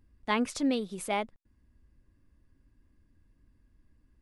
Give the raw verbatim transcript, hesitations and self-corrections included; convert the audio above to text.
"Thanks to me," he said.